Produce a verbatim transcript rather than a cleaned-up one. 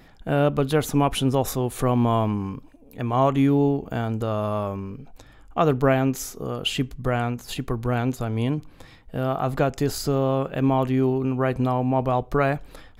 uh, but there's some options also from um, M-Audio and um, other brands, uh, cheap brands, cheaper brands, I mean. Uh, I've got this uh, M-Audio right now, Mobile Pre,